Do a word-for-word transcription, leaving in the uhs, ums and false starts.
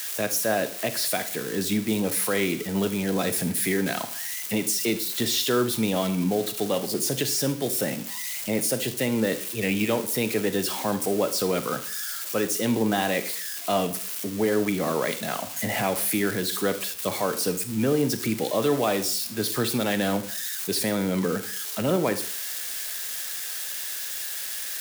That's that X factor, is you being afraid and living your life in fear now. And it's it disturbs me on multiple levels. It's such a simple thing. And it's such a thing that, you know, you don't think of it as harmful whatsoever, but it's emblematic of where we are right now and how fear has gripped the hearts of millions of people. Otherwise, this person that I know, this family member, and otherwise